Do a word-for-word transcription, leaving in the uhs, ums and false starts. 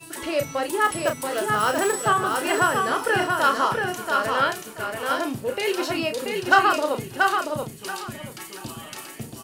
पर्याप्त साधन सामग्र्यः न प्रयुक्ताः कारणात् अहं होटेल् विषये क्रुद्धः अभवम्।